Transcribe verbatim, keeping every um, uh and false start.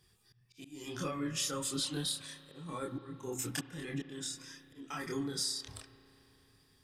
He encouraged selflessness and hard work over competitiveness and idleness.